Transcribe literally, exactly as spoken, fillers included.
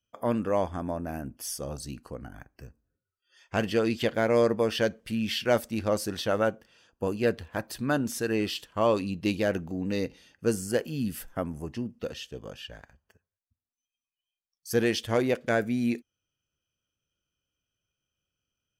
آن را همانند سازی کند. هر جایی که قرار باشد پیشرفتی حاصل شود باید حتما سرشت هایی دگرگونه و ضعیف هم وجود داشته باشد. سرشت های قوی